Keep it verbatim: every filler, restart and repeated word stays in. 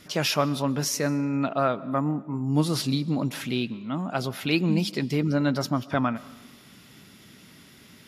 ja schon so ein bisschen, äh, man muss es lieben und pflegen. Ne? Also pflegen nicht in dem Sinne, dass man es permanent